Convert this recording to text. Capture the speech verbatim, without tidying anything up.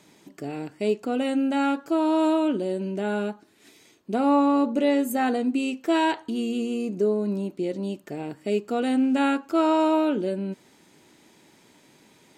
Hej, kolenda, kolenda, dobre zalębika i duni piernika. Hej, kolenda, kolenda.